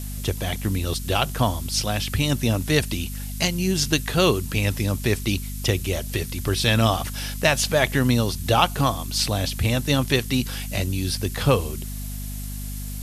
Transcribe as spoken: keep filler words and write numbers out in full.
to factormeals.com slash Pantheon fifty and use the code Pantheon fifty to get fifty percent off. That's factormeals.com slash Pantheon fifty and use the code